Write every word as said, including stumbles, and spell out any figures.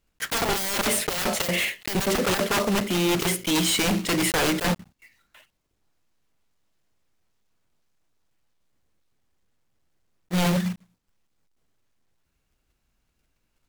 Tu come sforzia, tu invece con la tua come ti gestisci, cioè di solito? Mm.